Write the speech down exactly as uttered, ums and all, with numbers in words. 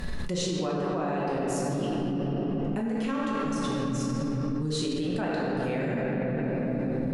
Does she wonder why I don't sleep? And the counter questions. Will she think I don't care?